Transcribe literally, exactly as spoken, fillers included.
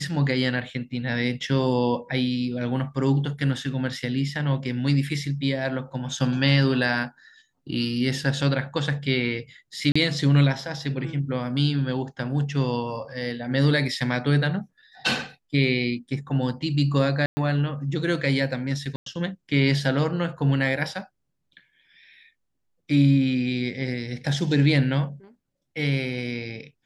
mismo que hay en Argentina. De hecho, hay algunos productos que no se comercializan o que es muy difícil pillarlos, como son médula y esas otras cosas que, si bien si uno las hace, por Mm. ejemplo, a mí me gusta mucho eh, la médula que se llama tuétano, que, que es como típico de acá igual, ¿no? Yo creo que allá también se consume, que es al horno, es como una grasa y eh, está súper bien, ¿no? Mm. Eh,